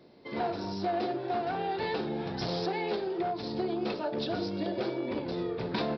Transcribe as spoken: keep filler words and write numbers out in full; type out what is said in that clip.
I said, I didn't say those things I just didn't mean.